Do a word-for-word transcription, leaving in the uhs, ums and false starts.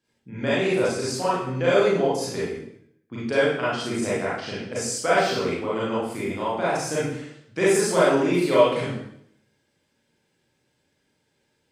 Many of us, despite knowing what to do, we don't actually take action, especially when we're not feeling our best. And this is where Leafyard can